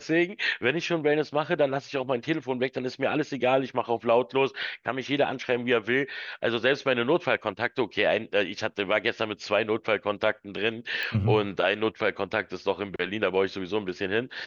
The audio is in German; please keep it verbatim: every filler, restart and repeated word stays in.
Deswegen, wenn ich schon Wellness mache, dann lasse ich auch mein Telefon weg, dann ist mir alles egal, ich mache auf lautlos, kann mich jeder anschreiben, wie er will. Also selbst meine Notfallkontakte, okay, ein, äh, ich hatte, war gestern mit zwei Notfallkontakten drin Mhm. und ein Notfallkontakt ist doch in Berlin, da brauche ich sowieso ein bisschen hin.